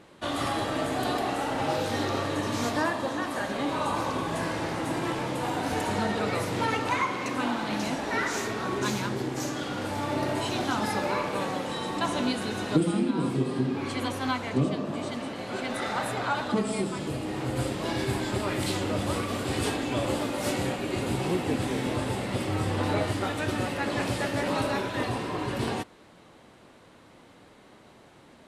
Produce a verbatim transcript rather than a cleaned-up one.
Natalko, wraca, nie? Jedną drogą. Jak pani ma na imię? Ania. Silna osoba, bo czasem jest zdecydowana. Się zastanawia dziesięć tysięcy razy, ale potem nie ma.